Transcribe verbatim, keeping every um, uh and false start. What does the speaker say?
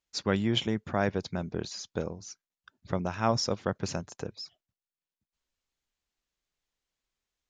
These were usually private members' bills from the House of Representatives.